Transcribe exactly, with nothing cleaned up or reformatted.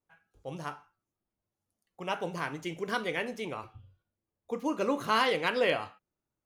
ผมถามคุณนัทผมถามจริงๆคุณทำอย่างนั้นจริงๆเหรอคุณพูดกับลูกค้าอย่างนั้นเลยเหรอ